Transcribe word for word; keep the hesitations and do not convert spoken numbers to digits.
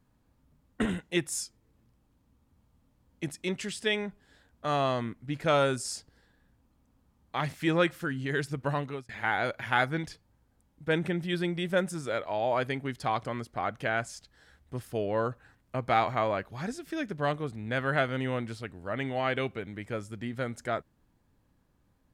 it's it's interesting um, because I feel like for years the Broncos ha- haven't been confusing defenses at all. I think we've talked on this podcast before about how, like, why does it feel like the Broncos never have anyone just like running wide open because the defense got